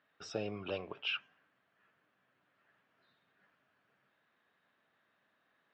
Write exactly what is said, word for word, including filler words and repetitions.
the same language.